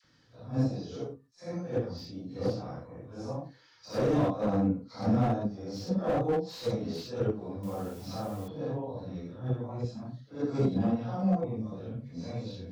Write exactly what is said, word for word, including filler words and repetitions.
메시지를 생각의 방식이 이어져 나갈 거예요. 그래서 저희는 어떤 가능한 되게 심플하고 저희 시대를 보는 거를 이 사람을 토대로 얘기를 하려고 하겠지만 그 인연이 함양인 것들은 굉장히